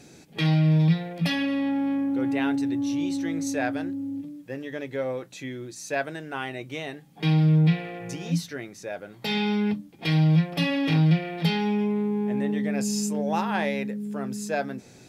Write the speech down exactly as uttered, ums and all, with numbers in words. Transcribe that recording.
Go down to the G string seven, then you're going to go to seven and nine again, D string seven, and then you're going to slide from seven